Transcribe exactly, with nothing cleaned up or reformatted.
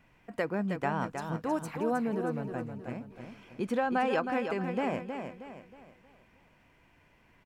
다고 합니다. 저도 자료 화면으로만 봤는데 이 드라마의 역할 때문에